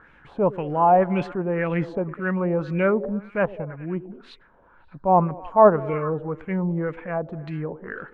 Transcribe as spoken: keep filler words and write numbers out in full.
Yourself alive, Mister Dale, he said grimly, is no confession of weakness upon the part of those with whom you have had to deal here.